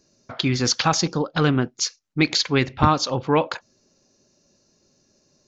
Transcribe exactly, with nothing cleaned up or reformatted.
uses classical elements mixed with parts of rock